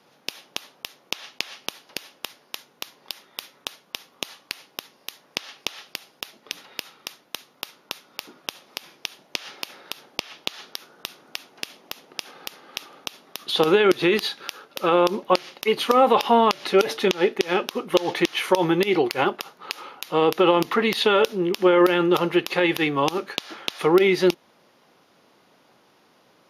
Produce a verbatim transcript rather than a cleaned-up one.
So there it is. Um, I, it's rather hard to estimate the output voltage from a needle gap, uh, but I'm pretty certain we're around the one hundred K V mark for reasons